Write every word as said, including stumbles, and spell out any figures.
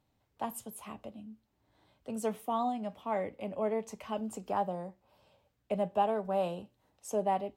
That's what's happening. Things are falling apart in order to come together in a better way so that it